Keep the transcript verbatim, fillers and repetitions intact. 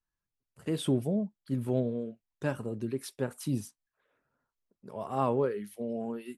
Très souvent, qu'ils vont perdre de l'expertise. Ah ouais, ils vont i